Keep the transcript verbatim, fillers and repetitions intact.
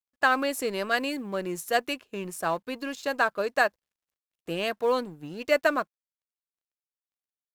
तामीळ सिनेमांनी मनीसजातीक हिणसावपी दृश्यां दाखयतात तें पळोवन वीट येता म्हाका.